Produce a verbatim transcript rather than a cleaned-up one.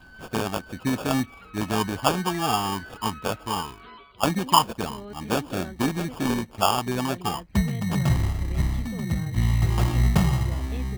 Instead of execution, you'll go behind the walls of death row. I'm your Pascal, and this is B B C Caribbean Report.